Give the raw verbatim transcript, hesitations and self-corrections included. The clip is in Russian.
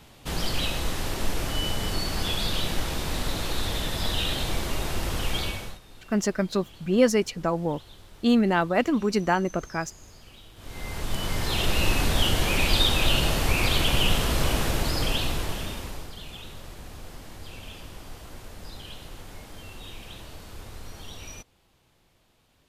В конце концов, без этих долгов. И именно об этом будет данный подкаст.